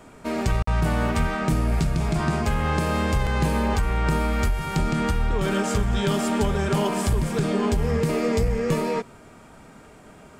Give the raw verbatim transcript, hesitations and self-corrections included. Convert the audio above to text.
Tú eres un Dios poderoso, Señor.